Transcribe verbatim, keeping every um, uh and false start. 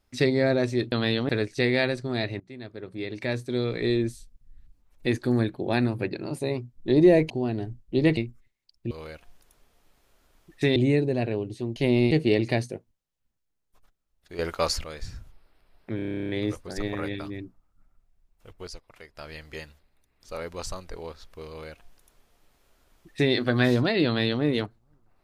Che Guevara sí es medio, pero el Che Guevara es como de Argentina, pero Fidel Castro es, es como el cubano, pues yo no sé. Yo diría que cubana. Yo diría que el, A ver, sí, el líder de la revolución que, que Fidel Castro. Fidel Castro es Listo, respuesta bien, bien, correcta. bien. Respuesta correcta, bien, bien. Sabes bastante vos, puedo ver. Sí, fue medio, medio, medio, medio.